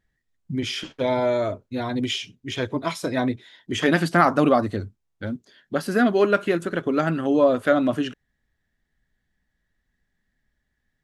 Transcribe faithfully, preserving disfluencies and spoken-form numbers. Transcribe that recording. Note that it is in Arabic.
مش آه، يعني مش مش هيكون احسن يعني، مش هينافس تاني على الدوري بعد كده. فاهم؟ بس زي ما بقول لك، هي الفكره كلها ان هو فعلا ما فيش